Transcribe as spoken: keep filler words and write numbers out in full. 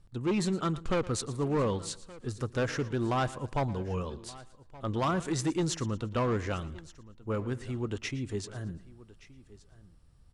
The reason and purpose of the worlds is that there should be life upon the worlds, and life is the instrument of Dorozhand, wherewith he would achieve his end.